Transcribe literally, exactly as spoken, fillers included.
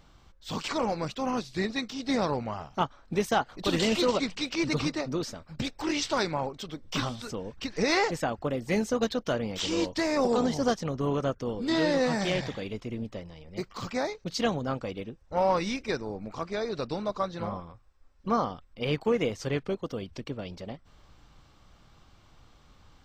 さっきからお前人の話全然聞いてんやろ、お前。あ、でさ、これ前奏が。聞いて聞いて。どうしたん？びっくりした今。ちょっと聞いて。そう。え？でさ、これ前奏がちょっとあるんやけど。聞いてよ。他の人たちの動画だと、いろいろ掛け合いとか入れてるみたいなんよね。え、掛け合いうちらもなんか入れる？ああ、いいけど、もう掛け合い言うたらどんな感じの？まあ、ええ声でそれっぽいことを言っとけばいいんじゃない？